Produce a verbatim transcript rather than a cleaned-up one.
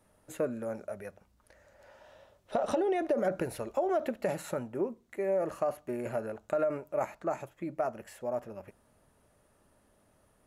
اللون الأبيض. فخلوني أبدأ مع البنسل. أول ما تفتح الصندوق الخاص بهذا القلم راح تلاحظ فيه بعض الإكسسوارات الإضافية.